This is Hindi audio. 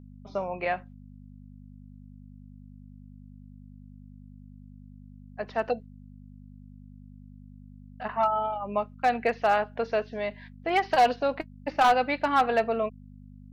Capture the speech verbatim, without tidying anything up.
मौसम हो गया। अच्छा तो हाँ, मक्खन के साथ तो सच में। तो ये सरसों के साग अभी कहाँ अवेलेबल होंगे?